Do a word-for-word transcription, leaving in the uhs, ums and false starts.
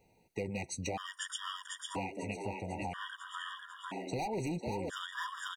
their next job in a flipping house. So that was equally